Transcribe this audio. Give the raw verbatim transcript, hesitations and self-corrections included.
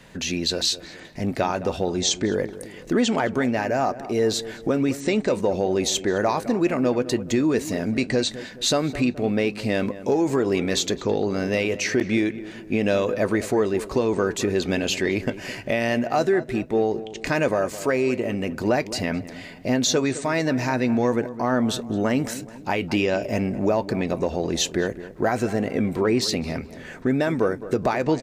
Jesus and God the Holy Spirit. The reason why I bring that up is when we think of the Holy Spirit, often we don't know what to do with him because some people make him overly mystical and they attribute, you know, every four-leaf clover to his ministry. And other people kind of are afraid and neglect him. And so we find them having more of an arm's length idea and welcoming of the Holy Spirit rather than embracing him. Remember, the Bible